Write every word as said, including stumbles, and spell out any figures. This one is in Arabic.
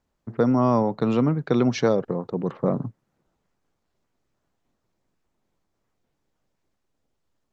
فاهم، اه وكانوا زمان بيتكلموا شعر يعتبر فعلا.